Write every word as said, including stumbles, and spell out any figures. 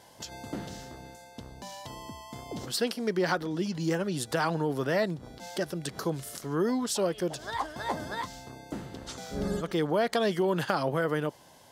I was thinking maybe I had to lead the enemies down over there and get them to come through so I could... Okay, where can I go now? Where have I not